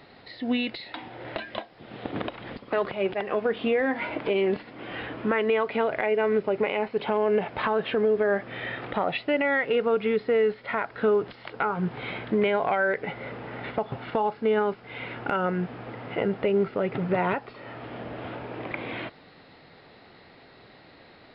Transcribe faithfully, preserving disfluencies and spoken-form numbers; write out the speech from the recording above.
Sweet. Okay, then over here is my nail killer items like my acetone, polish remover, polish thinner, Avo juices, top coats, um, nail art, fa false nails, um, and things like that.